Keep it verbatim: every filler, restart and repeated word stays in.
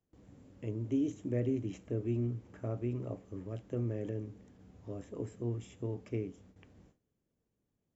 and this very disturbing carving of a watermelon was also showcased